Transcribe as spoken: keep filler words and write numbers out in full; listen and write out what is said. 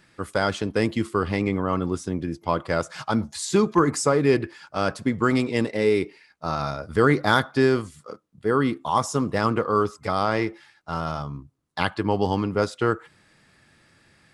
for fashion. Thank you for hanging around and listening to these podcasts. I'm super excited uh, to be bringing in a uh, very active, very awesome, down-to-earth guy, um, active mobile home investor.